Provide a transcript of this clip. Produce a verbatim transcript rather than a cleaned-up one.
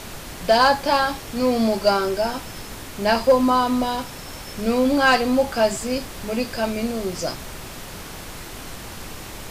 data ni umuganga naho mama ni umwarimukazi muri kaminuza.